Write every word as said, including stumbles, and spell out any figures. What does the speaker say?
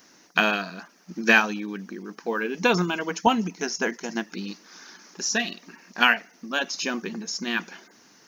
uh, value would be reported. It doesn't matter which one because they're going to be the same. All right, let's jump into Snap.